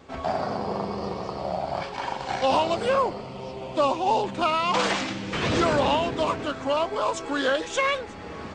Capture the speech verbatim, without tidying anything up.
All of you? The whole town? You're all Doctor Cromwell's creations?